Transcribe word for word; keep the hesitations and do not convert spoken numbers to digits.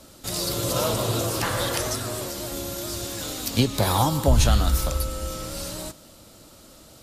ये पैगाम पहुंचाना था।